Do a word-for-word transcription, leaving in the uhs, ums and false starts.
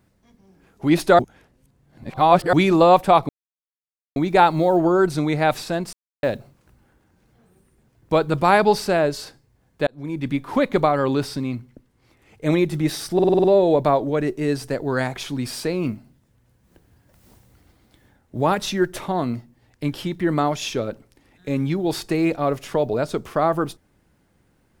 We start, we love talking. We got more words than we have sense in our head. But the Bible says that we need to be quick about our listening, and we need to be slow about what it is that we're actually saying. Watch your tongue and keep your mouth shut, and you will stay out of trouble. That's what Proverbs